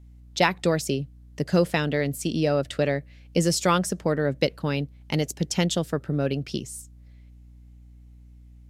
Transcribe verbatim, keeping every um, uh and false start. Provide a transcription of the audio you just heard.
Jack Dorsey, the co-founder and C E O of Twitter, is a strong supporter of Bitcoin and its potential for promoting peace.